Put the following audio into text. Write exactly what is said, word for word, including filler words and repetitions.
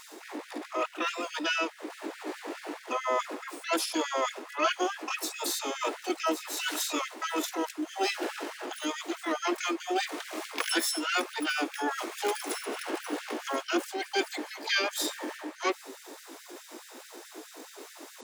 Uh, currently we have uh, a fresh uh, driver. That's this uh, two thousand six uh, Powerstroke dually. If you're looking for a one-ton dually, next to that we have uh, two uh, F three fifty crew cabs. One